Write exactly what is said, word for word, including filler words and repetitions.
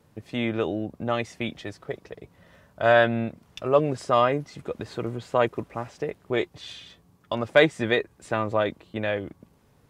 a few little nice features quickly. Um, along the sides, you've got this sort of recycled plastic, which on the face of it sounds like, you know,